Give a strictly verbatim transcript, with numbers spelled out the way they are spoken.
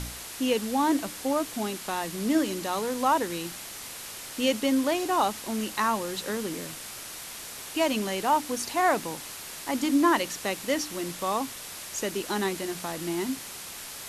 He had won a four point five million dollar lottery. He had been laid off only hours earlier. Getting laid off was terrible. I did not expect this windfall, said the unidentified man.